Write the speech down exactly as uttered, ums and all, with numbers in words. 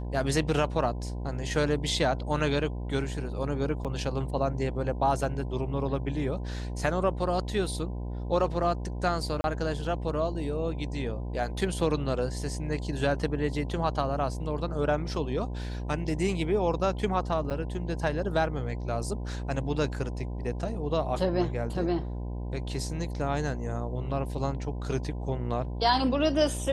Ya bize bir rapor at. Hani şöyle bir şey at. Ona göre görüşürüz. Ona göre konuşalım falan diye böyle bazen de durumlar olabiliyor. Sen o raporu atıyorsun. O raporu attıktan sonra arkadaş raporu alıyor, gidiyor. Yani tüm sorunları, sitesindeki düzeltebileceği tüm hataları aslında oradan öğrenmiş oluyor. Hani dediğin gibi orada tüm hataları, tüm detayları vermemek lazım. Hani bu da kritik bir detay. O da aklıma Tabii, geldi. tabii. Ya kesinlikle aynen ya. Onlar falan çok kritik konular. Yani burada